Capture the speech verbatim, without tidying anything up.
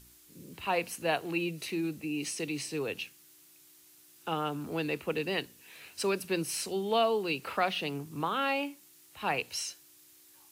pipes that lead to the city sewage um, when they put it in. So it's been slowly crushing my pipes